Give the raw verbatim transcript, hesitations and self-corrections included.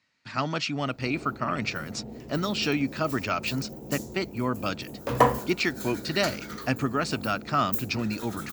how much you want to pay for car insurance, and they'll show you coverage options that fit your budget. Get your quote today at Progressive dot com to join the over